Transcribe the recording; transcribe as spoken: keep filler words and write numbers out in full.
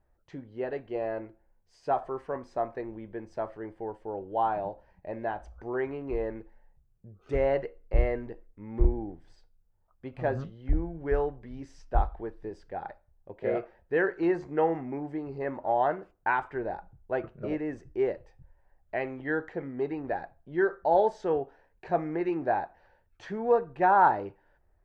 to yet again suffer from something we've been suffering for for a while, and that's bringing in dead end moves, because mm-hmm. you will be stuck with this guy. Okay, yeah. There is no moving him on after that. Like no. It is it, and you're committing that. You're also committing that to a guy